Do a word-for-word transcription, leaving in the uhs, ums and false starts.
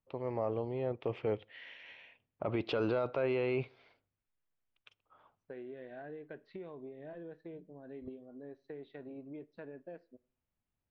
तुम्हें मालूम ही है तो फिर अभी चल जाता है यही। सही है यार, एक अच्छी हॉबी है यार वैसे ये तुम्हारे लिए, मतलब इससे शरीर भी अच्छा रहता है इसमें।